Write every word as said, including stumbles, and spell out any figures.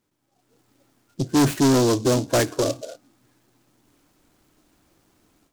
The first rule of Don't Fight Club.